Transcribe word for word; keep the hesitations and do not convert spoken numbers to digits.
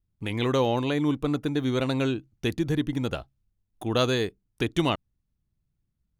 നിങ്ങളുടെ ഓൺലൈൻ ഉൽപ്പന്നത്തിന്റെ വിവരണങ്ങൾ തെറ്റിദ്ധരിപ്പിക്കുന്നതാ, കൂടാതെ തെറ്റുമാണ്.